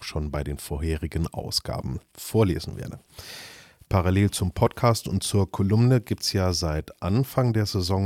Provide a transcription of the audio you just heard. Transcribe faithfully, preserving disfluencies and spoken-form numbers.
schon bei den vorherigen Ausgaben vorlesen werde. Parallel zum Podcast und zur Kolumne gibt es ja seit Anfang der Saison